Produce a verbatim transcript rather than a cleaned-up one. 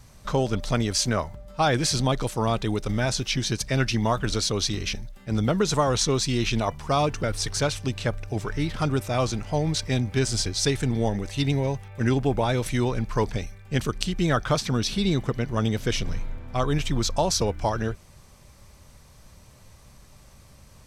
Cold and plenty of snow. Hi, this is Michael Ferrante with the Massachusetts Energy Marketers Association, and the members of our association are proud to have successfully kept over eight hundred thousand homes and businesses safe and warm with heating oil, renewable biofuel, and propane, and for keeping our customers' heating equipment running efficiently. Our industry was also a partner